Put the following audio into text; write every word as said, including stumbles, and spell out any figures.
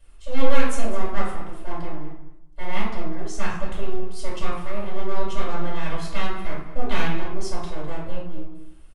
She had not seen my portrait before dinner. An acting group sat between Sir Geoffrey and an old gentleman out of Stamford, who dined at Mistletoe that evening.